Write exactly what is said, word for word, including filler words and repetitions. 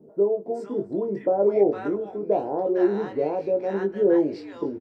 contribuem para o aumento da área irrigada na região.